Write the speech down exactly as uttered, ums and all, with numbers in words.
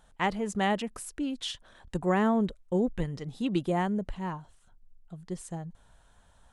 At his magic speech, the ground opened and he began the path of descent.